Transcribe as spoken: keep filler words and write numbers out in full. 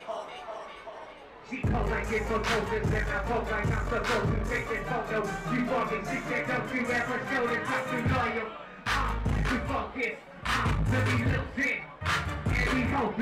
She cold like it's photos and I hope like I'm supposed to take that photo. You fucking sick that don't you ever show the top to loyal. Uh, we focus, uh, to be looked in, and we hope.